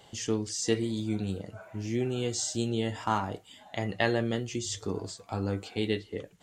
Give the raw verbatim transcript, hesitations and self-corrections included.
City Union Junior, Senior High, and elementary schools are located here.